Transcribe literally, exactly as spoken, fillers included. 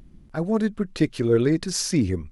I wanted particularly to see him.